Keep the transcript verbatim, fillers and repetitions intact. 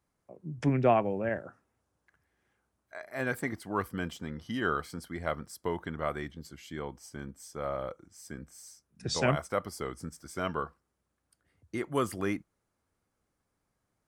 boondoggle there. And I think it's worth mentioning here, since we haven't spoken about Agents of S H I E L D since uh, since December. the last episode, since December. It was late